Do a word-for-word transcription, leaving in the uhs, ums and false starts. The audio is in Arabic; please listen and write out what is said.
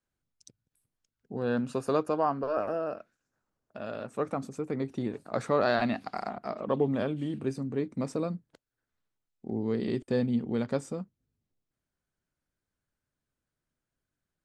ومسلسلات طبعا بقى، آه، اتفرجت على مسلسلات أجنبية كتير، أشهر يعني أقربهم لقلبي بريزون بريك مثلا، وإيه تاني، ولا كاسا.